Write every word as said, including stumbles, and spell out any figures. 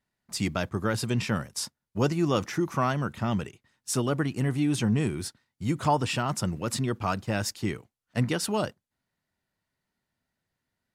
To you by Progressive Insurance. Whether you love true crime or comedy, celebrity interviews or news, you call the shots on what's in your podcast queue. And guess what?